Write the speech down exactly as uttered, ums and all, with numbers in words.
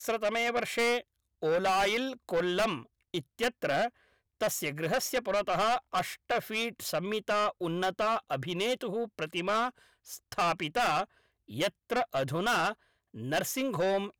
द्विसहस्रतमे वर्षे ओलायिल् कोल्लम् इत्यत्र तस्य गृहस्य पुरतः अष्ट फीट् सम्मिता उन्नता अभिनेतुः प्रतिमा स्थापिता, यत्र अधुना नर्सिङ्ग् होम्